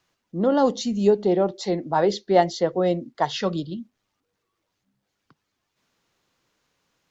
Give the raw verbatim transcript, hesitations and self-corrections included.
Nola utzi diote erortzen babespean zegoen Khaxoggiri?